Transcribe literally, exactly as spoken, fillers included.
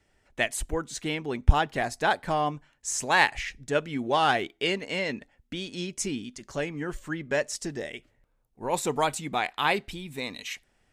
That's sportsgamblingpodcast.com slash W Y N N B E T to claim your free bets today. We're also brought to you by I P Vanish.